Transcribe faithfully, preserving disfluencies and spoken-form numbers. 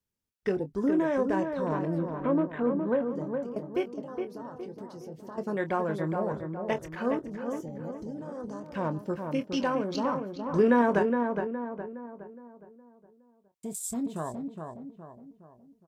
Go to Blue Nile dot com and use promo code LISTEN to get fifty dollars off your purchase of five hundred dollars or more. That's code LISTEN at Blue Nile dot com for fifty dollars off. Blue Nile dot com. Essential.